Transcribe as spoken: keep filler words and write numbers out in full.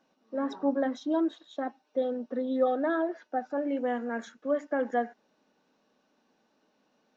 Les poblacions septentrionals passen l'hivern al sud-oest dels Estats Units.